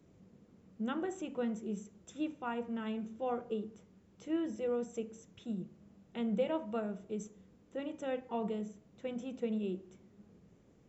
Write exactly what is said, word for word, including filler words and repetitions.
Number sequence is T five nine four eight two zero six P and date of birth is twenty third August twenty twenty eight.